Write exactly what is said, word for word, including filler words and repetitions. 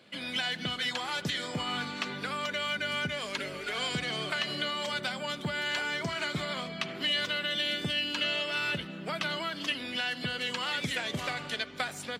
Life no be what you want. No, no, no, no, no, no, no. I know what I want, where I wanna go. Me and not losing nobody. What I want in life no be what you want. I stuck in the past, no